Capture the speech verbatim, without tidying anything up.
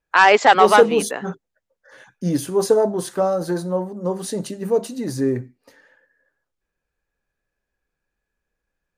Ah, essa é a nova vida. Buscar, isso, você vai buscar, às vezes, novo, novo sentido. E vou te dizer,